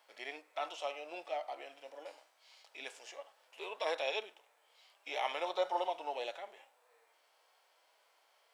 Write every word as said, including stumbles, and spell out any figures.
que tienen tantos años, nunca habían tenido problemas. Y les funciona. Tú tienes tu tarjeta de débito. Y a menos que tengas problemas, tú no vas y la cambias.